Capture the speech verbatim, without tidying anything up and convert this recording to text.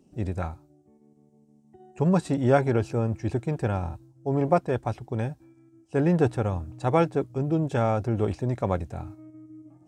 일이다. 존머시 이야기를 쓴 쥐스킨트나 오밀바트의 파수꾼의 셀린저처럼 자발적 은둔자들도 있으니까 말이다.